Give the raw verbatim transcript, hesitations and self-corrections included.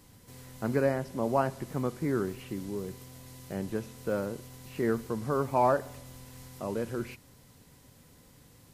I'm going to ask my wife to come up here as she would and just uh, share from her heart. I'll let her share.